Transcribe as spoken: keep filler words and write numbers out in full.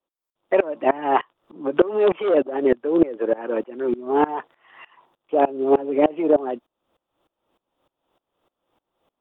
အဲ့တော့ဒါမသုံးမျိုးဖြစ်ရတာနဲ့သုံးတယ်ဆိုတာတော့ကျွန်တော်မြန်မာကျန်မြန်မာစကားရှိတော့မှ